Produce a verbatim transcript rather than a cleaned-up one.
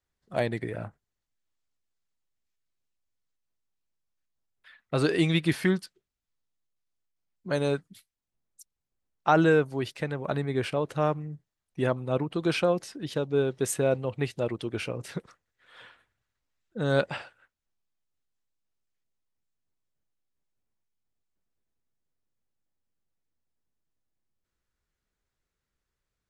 Einige, ja. Also irgendwie gefühlt meine alle, wo ich kenne, wo Anime geschaut haben, die haben Naruto geschaut. Ich habe bisher noch nicht Naruto geschaut. Äh,